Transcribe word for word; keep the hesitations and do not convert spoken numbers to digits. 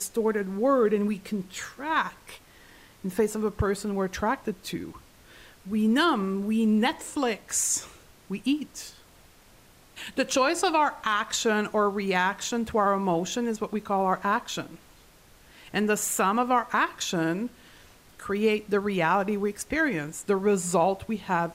distorted word, and we contract in face of a person we're attracted to. We numb, we Netflix, we eat. The choice of our action or reaction to our emotion is what we call our action. And the sum of our action create the reality we experience, the result we have